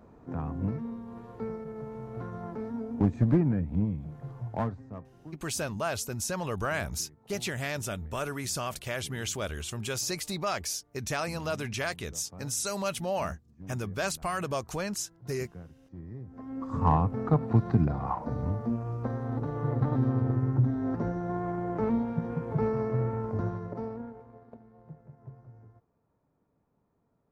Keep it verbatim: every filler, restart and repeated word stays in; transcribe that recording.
कुछ भी नहीं और सब fifty percent less than similar brands. Get your hands on buttery soft cashmere sweaters from just sixty bucks, Italian leather jackets, and so much more. And the best part about Quince, they खाक का पुतला हूँ.